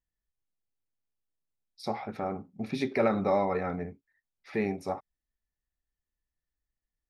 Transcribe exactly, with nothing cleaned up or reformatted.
صح فعلا، مفيش الكلام ده اه يعني. فين؟ صح.